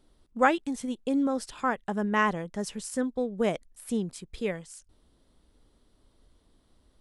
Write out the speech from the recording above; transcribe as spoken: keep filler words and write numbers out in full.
Right into the inmost heart of a matter does her simple wit seem to pierce.